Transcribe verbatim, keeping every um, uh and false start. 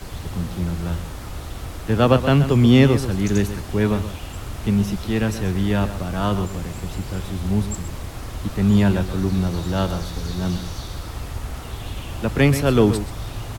continuó Vlad. Le daba tanto miedo salir de esta cueva que ni siquiera se había parado para ejercitar sus músculos y tenía la columna doblada hacia adelante. La prensa lo